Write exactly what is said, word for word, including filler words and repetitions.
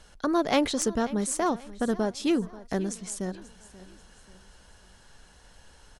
I'm not anxious about myself, but about you, I endlessly said.